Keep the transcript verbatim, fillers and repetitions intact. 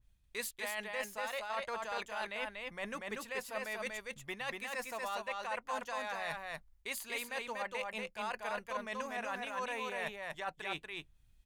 ਇਸ ਸਟੈਂਡ ਦੇ ਸਾਰੇ ਆਟੋ ਚਾਲਕਾਂ ਨੇ ਮੈਨੂੰ ਪਿਛਲੇ ਸਮੇਂ ਵਿੱਚ ਬਿਨਾਂ ਕਿਸੇ ਸਵਾਲ ਦੇ ਘਰ ਪਹੁੰਚਾਇਆ ਹੈ, ਇਸ ਲਈ ਮੈਂ ਤੁਹਾਡੇ ਇਨਕਾਰ ਕਰਨ ਤੋਂ ਮੈਨੂੰ ਹੈਰਾਨੀ ਹੋ ਰਹੀ ਹੈ। ਯਾਤਰੀ